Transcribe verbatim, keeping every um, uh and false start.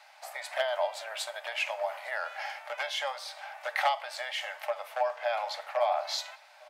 these panels, and there's an additional one here, but this shows the composition for the four panels across.